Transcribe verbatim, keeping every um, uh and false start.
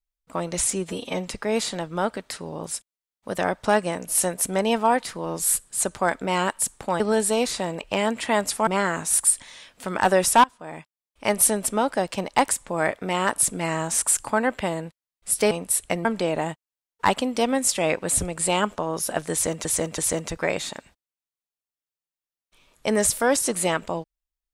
going to see the integration of Mocha tools with our plugins, since many of our tools support mats, point stabilization, and transform masks from other software, and since Mocha can export mats, masks, corner pin, statements, and norm data, I can demonstrate with some examples of this integration. In this first example,